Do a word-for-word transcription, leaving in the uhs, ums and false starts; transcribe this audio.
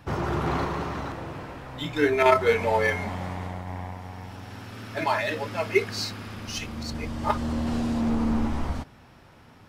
Niegelnagelneuem M A N unterwegs. Schickes Ding, ne?